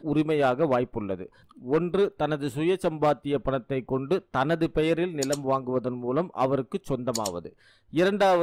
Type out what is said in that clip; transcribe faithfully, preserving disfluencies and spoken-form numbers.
உரிமையாக வாய்ப்புள்ளது. ஒன்று, தனது சுய சம்பாத்திய பணத்தை கொண்டு தனது பெயரில் நிலம் வாங்குவதன் மூலம் அவருக்கு சொந்தமாவது. இரண்டாவது,